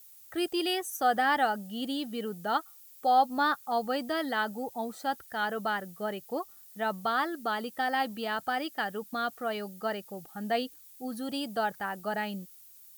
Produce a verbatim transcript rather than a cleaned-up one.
कृतिले सदा र गिरीविरुद्ध पबमा अवैध लागुऔषध कारोबार गरेको र बालबालिकालाई व्यापारीका रूपमा प्रयोग गरेको भन्दै उजुरी दर्ता गराइन्।